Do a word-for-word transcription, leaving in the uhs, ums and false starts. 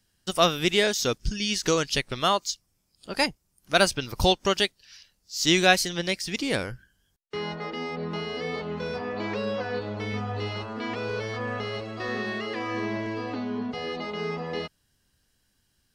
of other videos, so please go and check them out. Okay, that has been the Colt Project. See you guys in the next video.